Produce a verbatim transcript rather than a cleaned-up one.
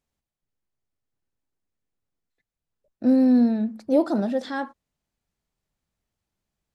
嗯，有可能是他